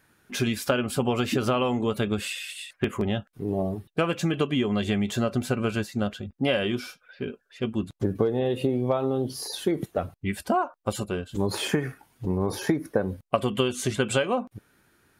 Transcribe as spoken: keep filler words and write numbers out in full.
Czyli w Starym Soborze się zalągło tego syfu, nie? No. Ciekawe, czy mnie dobiją na ziemi, czy na tym serwerze jest inaczej. Nie, już się, się budzę. Powinieneś ich walnąć z shifta. Shifta? A co to jest? No z, shift, no z shiftem. A to, to jest coś lepszego?